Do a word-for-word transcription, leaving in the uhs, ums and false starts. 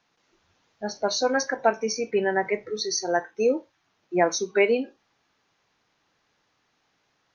Les persones que participin en aquest procés selectiu i el superin